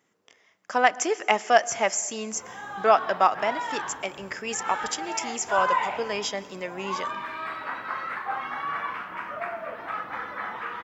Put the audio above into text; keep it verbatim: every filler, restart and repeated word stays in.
Collective efforts have since brought about benefits and increased opportunities for the population in the region.